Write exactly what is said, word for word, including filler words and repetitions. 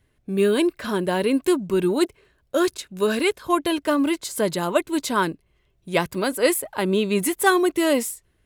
میٲنۍ خانٛدارنۍ تہٕ بہٕ روٗدۍ أچھ وہرِتھ ہوٹل کمرٕچ سجاوٹ وٕچھان یتھ منٛز أسۍ امی وز ژامٕتۍ ٲسۍ۔